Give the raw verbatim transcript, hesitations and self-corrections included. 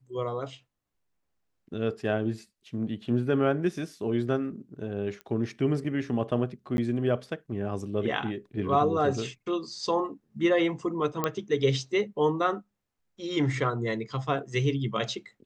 bu aralar. Evet, yani biz şimdi ikimiz de mühendisiz. O yüzden e, şu konuştuğumuz gibi şu matematik quizini bir yapsak mı ya? Hazırladık Ya bir vallahi birbirimize de. şu son bir ayım full matematikle geçti. Ondan iyiyim şu an yani. Kafa zehir gibi açık.